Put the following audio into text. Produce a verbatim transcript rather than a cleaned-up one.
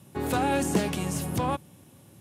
Five seconds for